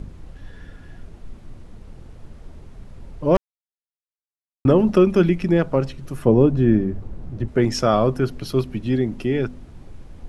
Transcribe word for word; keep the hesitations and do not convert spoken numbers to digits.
Não tanto ali que nem a parte que tu falou de, de pensar alto e as pessoas pedirem que